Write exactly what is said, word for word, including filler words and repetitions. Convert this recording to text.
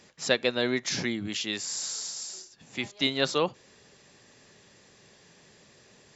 secondary three, which is fifteen years old.